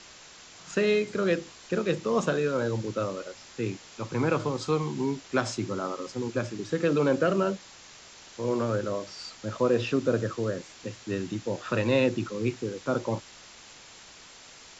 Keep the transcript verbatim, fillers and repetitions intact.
Sí, creo que, creo que todos salieron de computadoras. Sí, los primeros son, son un clásico, la verdad, son un clásico. Y sé que el Doom Eternal fue uno de los mejores shooters que jugué. Es del tipo frenético, ¿viste? De estar con